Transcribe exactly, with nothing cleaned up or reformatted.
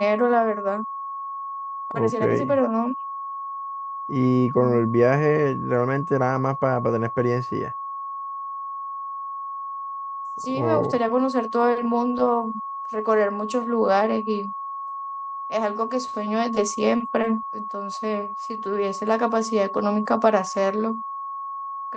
dinero, la verdad. Ok. Pareciera que sí, pero no. Y con el viaje realmente nada más para tener experiencia y ya. Sí, me O, gustaría conocer todo el mundo, recorrer muchos lugares y es algo que sueño desde siempre. Entonces, si tuviese la capacidad económica para hacerlo,